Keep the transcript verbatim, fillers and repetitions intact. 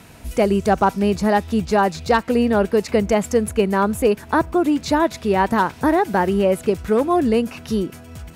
टेलीटॉप up ने झलक की जज जैकलीन और कुछ कंटेस्टेंट्स के नाम से आपको रिचार्ज किया था और अब बारी है इसके प्रोमो लिंक की।